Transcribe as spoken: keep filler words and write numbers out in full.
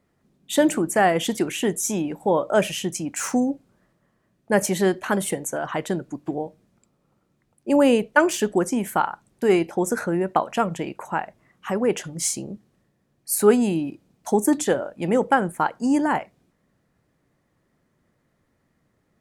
身处在十九世纪或二十世纪初，那其实他的选择还真的不多，因为当时国际法对投资合约保障这一块还未成型，所以投资者也没有办法依赖